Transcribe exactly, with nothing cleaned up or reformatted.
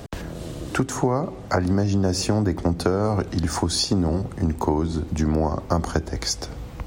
Toutefois, à l'imagination des conteurs, il faut sinon une cause, du moins un prétexte.